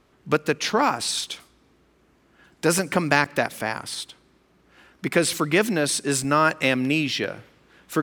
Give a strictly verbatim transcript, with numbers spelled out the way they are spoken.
But the trust doesn't come back that fast, because forgiveness is not amnesia.